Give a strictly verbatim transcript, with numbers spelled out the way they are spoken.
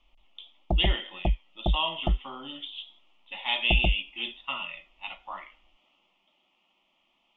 Lyrically, the song refers to having a good time at a party.